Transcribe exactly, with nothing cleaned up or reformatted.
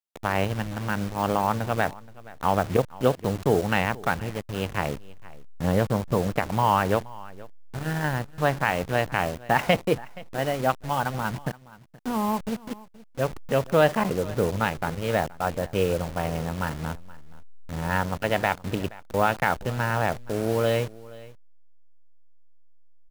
ไฟให้มันน้ำมันพอร้อนแล้วก็แบบเอาแบบยกยกสูงสูงหน่อยครับก่อนที่จะเทไข่ยกสูงสูงจากหม้อยกอ่าถ้วยไข่ถ้วยไข่ใช่ไม่ได้ยกหม้อน้ำมันยกยกถ้วยไข่สูงสูงหน่อยก่อนที่แบบเราจะเทลงไปในน้ำมันเนาะอ่ามันก็จะแบบบีบตัวกลับขึ้นมาแบบฟูเลย